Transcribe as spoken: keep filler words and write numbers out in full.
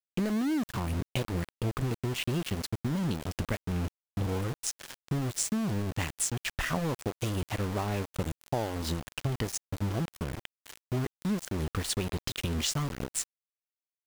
In the meantime, Edward opened negotiations with many of the Breton lords, who, seeing that such powerful aid had arrived for the cause of the Countess of Montfort, were easily persuaded to change sides.